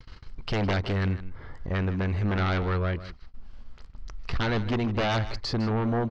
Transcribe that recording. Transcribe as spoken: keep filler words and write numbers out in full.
came back in, and then him and I were like kind of getting back to normal,